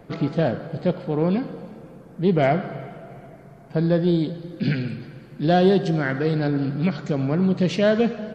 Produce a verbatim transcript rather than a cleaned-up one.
الكتاب فتكفرون ببعض. فالذي لا يجمع بين المحكم والمتشابه